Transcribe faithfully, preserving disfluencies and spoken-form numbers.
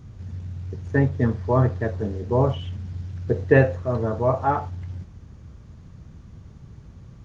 Cinquième fois, quatrième ébauche. Peut-être on va voir. Ah!